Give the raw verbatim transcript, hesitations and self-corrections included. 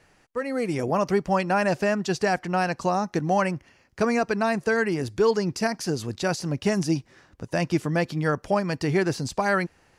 Bernie Radio, one oh three point nine F M, just after nine o'clock. Good morning. Coming up at nine thirty is Building Texas with Justin McKenzie. But thank you for making your appointment to hear this inspiring